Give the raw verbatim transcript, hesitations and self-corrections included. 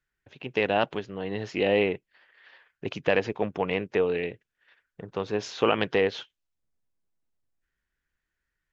Gráfica integrada, pues no hay necesidad de, de quitar ese componente o de, entonces solamente eso.